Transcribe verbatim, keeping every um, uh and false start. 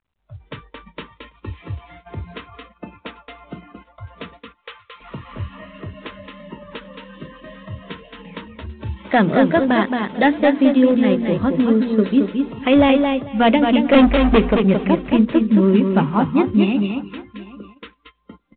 Cảm ơn các bạn đã xem video này của Hot News Showbiz. Hãy like và đăng ký kênh để cập nhật các tin tức mới và hot nhất nhé.